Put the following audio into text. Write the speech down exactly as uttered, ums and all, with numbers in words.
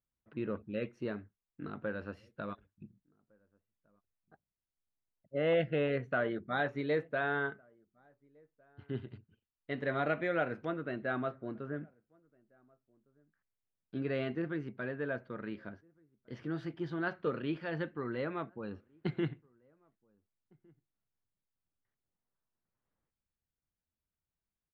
Piroflexia. No, pero esa sí estaba. Eje, está bien fácil, está. Entre más rápido la respondo, también te da más puntos, ¿eh? Ingredientes principales de las torrijas. Es que no sé qué son las torrijas, es el problema, pues.